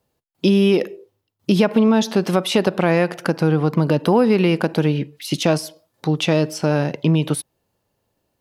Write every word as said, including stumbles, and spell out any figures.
И я понимаю, что это вообще-то проект, который вот мы готовили, который сейчас, получается, имеет успех.